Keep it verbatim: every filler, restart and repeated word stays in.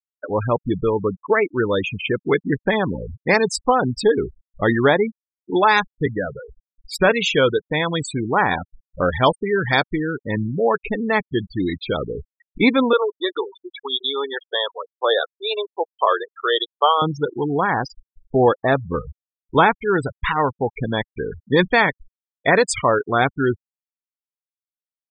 that will help you build a great relationship with your family. And it's fun, too. Are you ready? Laugh together. Studies show that families who laugh are healthier, happier, and more connected to each other. Even little giggles between you and your family play a meaningful part in creating bonds that will last forever. Laughter is a powerful connector. In fact, at its heart, laughter is